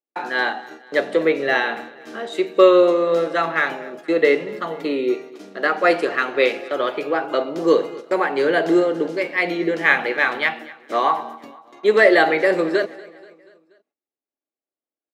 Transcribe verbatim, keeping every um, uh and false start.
là nhập cho mình là à, shipper giao hàng chưa đến, xong thì đã quay chở hàng về, sau đó thì các bạn bấm gửi. Các bạn nhớ là đưa đúng cái i đê đơn hàng đấy vào nhé. Đó, như vậy là mình đã hướng dẫn